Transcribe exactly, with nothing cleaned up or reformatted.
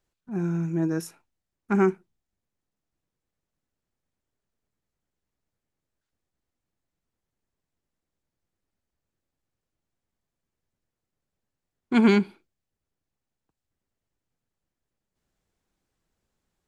Ah, meu Deus. Aham. Uhum.